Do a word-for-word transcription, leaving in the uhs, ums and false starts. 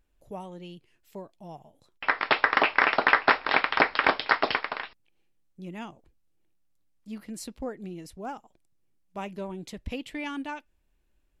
quality for all. You know, you can support me as well by going to patreon dot